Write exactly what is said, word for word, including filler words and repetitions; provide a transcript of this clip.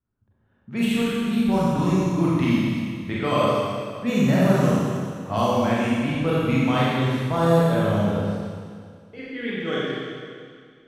We should keep on doing good deeds because we never know how many people we might inspire around us. If you enjoyed this